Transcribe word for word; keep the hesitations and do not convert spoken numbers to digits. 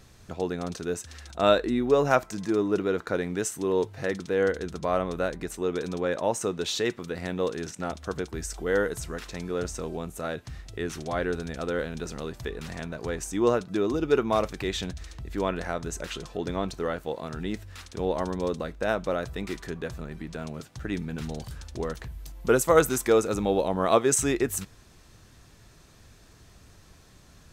holding on to this. Uh, you will have to do a little bit of cutting. This little peg there at the bottom of that gets a little bit in the way. Also, the shape of the handle is not perfectly square. It's rectangular, so one side is wider than the other and it doesn't really fit in the hand that way. So you will have to do a little bit of modification if you wanted to have this actually holding on to the rifle underneath the old armor mode like that, but I think it could definitely be done with pretty minimal work. But as far as this goes as a mobile armor, obviously it's